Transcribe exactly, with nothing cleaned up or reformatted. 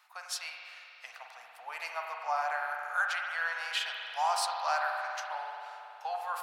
frequency, incomplete voiding of the bladder, urgent urination, loss of bladder control, over